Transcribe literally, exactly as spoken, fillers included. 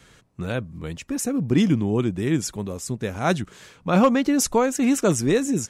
né? A gente percebe o brilho no olho deles quando o assunto é rádio, mas realmente eles correm esse risco. Às vezes,